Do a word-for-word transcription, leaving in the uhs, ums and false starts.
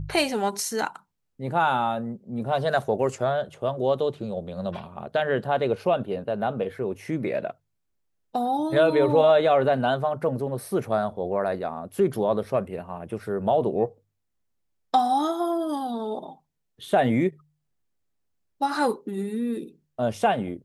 配什么吃啊？你看啊，你你看现在火锅全全国都挺有名的嘛啊，但是它这个涮品在南北是有区别的。你要比如说，哦，要是在南方正宗的四川火锅来讲，最主要的涮品哈就是毛肚、哦，鳝鱼，哇，还有鱼，呃，鳝鱼，